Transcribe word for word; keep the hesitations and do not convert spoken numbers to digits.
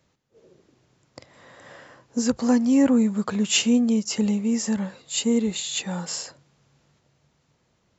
запланируй выключение телевизора через час